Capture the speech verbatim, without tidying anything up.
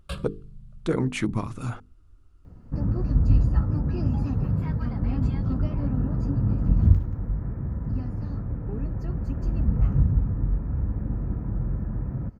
But don't you bother.